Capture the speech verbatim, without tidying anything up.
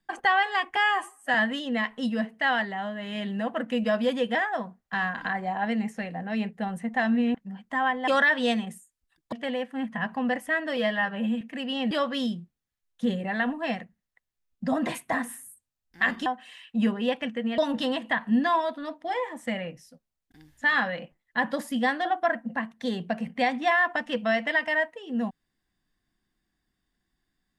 Estaba en la casa, Dina, y yo estaba al lado de él, ¿no? Porque yo había llegado a, allá a Venezuela, ¿no? Y entonces también no estaba al lado. ¿Qué hora vienes? El teléfono estaba conversando y a la vez escribiendo. Yo vi que era la mujer. ¿Dónde estás? Aquí. Y yo veía que él tenía. ¿Con quién está? No, tú no puedes hacer eso, ¿sabes? Atosigándolo para ¿para qué? ¿Para que esté allá? ¿Para qué? ¿Para verte la cara a ti? No.